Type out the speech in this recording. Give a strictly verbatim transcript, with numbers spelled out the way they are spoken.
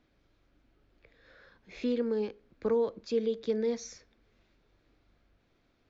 фильмы про телекинез